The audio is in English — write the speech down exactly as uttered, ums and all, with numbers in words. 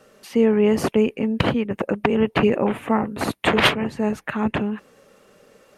seriously impede the ability of farms to process cotton.